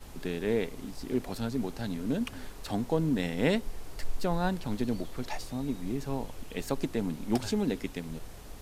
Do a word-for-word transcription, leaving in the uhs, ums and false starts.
모델을 벗어나지 못한 이유는 정권 내에 특정한 경제적 목표를 달성하기 위해서 애썼기 때문이 욕심을 냈기 때문이에요.